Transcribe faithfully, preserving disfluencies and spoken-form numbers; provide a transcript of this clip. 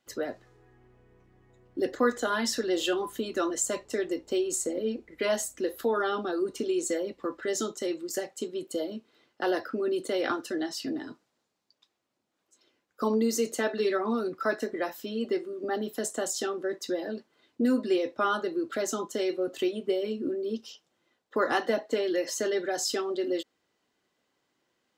web. Le portail sur les jeunes filles dans le secteur de T I C reste le forum à utiliser pour présenter vos activités à la communauté internationale. Comme nous établirons une cartographie de vos manifestations virtuelles, n'oubliez pas de vous présenter votre idée unique pour adapter les célébrations de la